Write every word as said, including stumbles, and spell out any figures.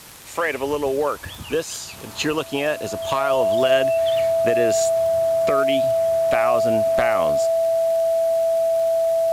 afraid of a little work. This that you're looking at is a pile of lead that is thirty thousand pounds.